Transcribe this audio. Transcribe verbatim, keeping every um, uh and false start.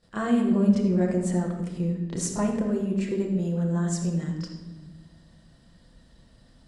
I am going to be reconciled with you, despite the way you treated me when last we met.